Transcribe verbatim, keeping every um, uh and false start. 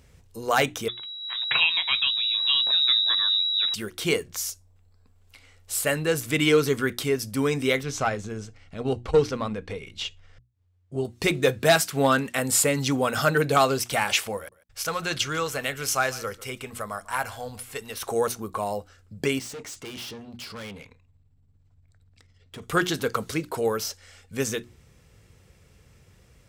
Like it to your kids. Send us videos of your kids doing the exercises and we'll post them on the page. We'll pick the best one and send you one hundred dollars cash for it. Some of the drills and exercises are taken from our at-home fitness course we call Basic Station Training. To purchase the complete course, visit